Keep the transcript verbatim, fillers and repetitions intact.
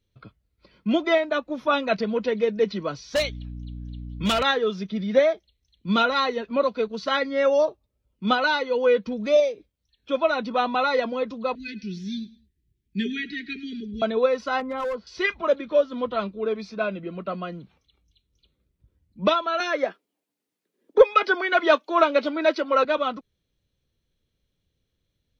Mugenda kufanga temutegedde kibase. Malayo zikirire, malaya moroke kusanyewo, malayo wetuge. Chobola ati ba malaya mwetuga bwetuzi. Ne weteeka mu mugwa ne wesanyawo simple because mutankule bisirani bye mutamanyi. Ba malaya bumba temwina byakola nga temwina kye mulaga abantu